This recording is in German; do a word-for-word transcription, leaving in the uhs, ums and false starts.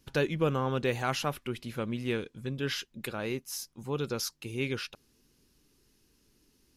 Nach der Übernahme der Herrschaft durch die Familie Windisch-Graetz wurde das Gehege